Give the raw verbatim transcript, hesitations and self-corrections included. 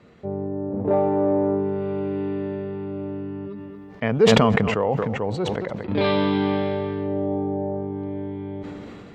And this tone control controls this pickup.